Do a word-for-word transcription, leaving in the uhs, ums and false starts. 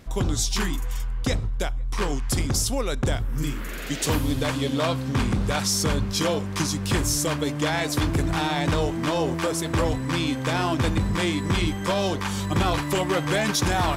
on the street. Get that protein, swallow that meat. You told me that you love me, that's a joke. Cause you kiss other guys thinking I don't know. First it broke me down, then it made me cold. I'm out for revenge now.